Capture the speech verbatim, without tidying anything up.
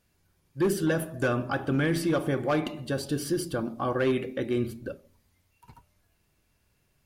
This left them at the mercy of a white justice system arrayed against them.